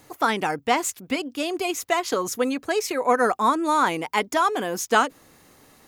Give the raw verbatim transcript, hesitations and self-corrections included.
Find our best big game day specials when you place your order online at Domino's dot com.